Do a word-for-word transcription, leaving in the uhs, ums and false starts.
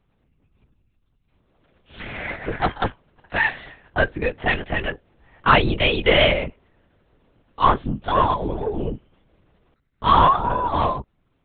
아, 지금, 잘가, 잘가. 아, 이래, 이래. 아, 진짜. 아,